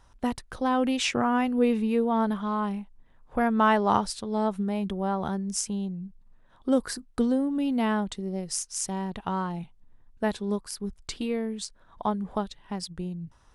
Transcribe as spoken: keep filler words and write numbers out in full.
that cloudy shrine we view on high, where my lost love may dwell unseen, looks gloomy now to this sad eye, that looks with tears on what has been.